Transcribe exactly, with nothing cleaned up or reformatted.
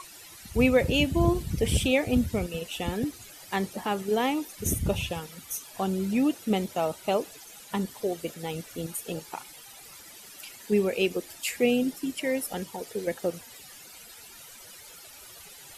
We were able to share information and to have live discussions on youth mental health and COVID nineteen's impact. We were able to train teachers on how to recognize